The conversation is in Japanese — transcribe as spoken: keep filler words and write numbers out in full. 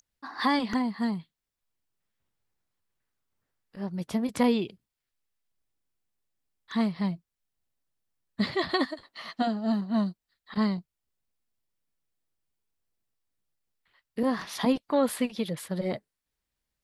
はいはいはい。うわ、めちゃめちゃいい。はいはい。うんうんうん。はい。うわ、最高すぎる、それ。